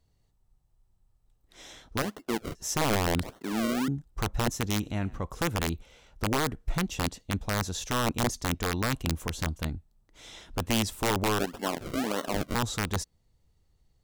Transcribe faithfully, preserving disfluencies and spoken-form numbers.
Like its synonym, leaning, propensity, and proclivity, the word penchant implies a strong instinct or liking for something. But these four words, while similar, are also distinct.